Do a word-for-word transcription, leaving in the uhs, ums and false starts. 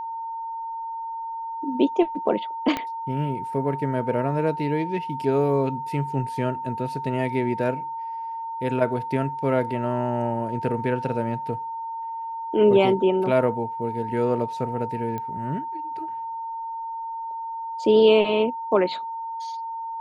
¿Viste? Por eso. Y fue porque me operaron de la tiroides y quedó sin función, entonces tenía que evitar eh, la cuestión para que no interrumpiera el tratamiento. Mm, ya Porque, entiendo. claro, pues porque el yodo lo absorbe la tiroides. Pues, ¿mm? ¿Y tú? Sí, es por eso.